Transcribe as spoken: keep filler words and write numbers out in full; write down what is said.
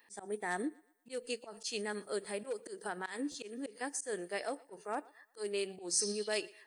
sáu mươi tám. Điều kỳ quặc chỉ nằm ở thái độ tự thỏa mãn khiến người khác sởn gai ốc của Ford. Tôi nên bổ sung như vậy,